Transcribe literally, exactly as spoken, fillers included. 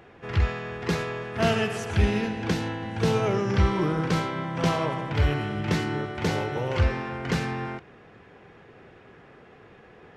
And it's been the ruin of many a poor boy.